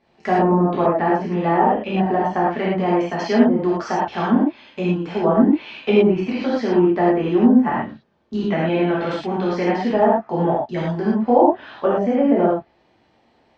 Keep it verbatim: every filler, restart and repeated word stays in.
Cada monoportal similar en la plaza frente a la estación de Doksa-pyeong en Itaewon, en el distrito Seulita de Yongsan, y también en otros puntos de la ciudad como Yeongdeungpo o la sede de los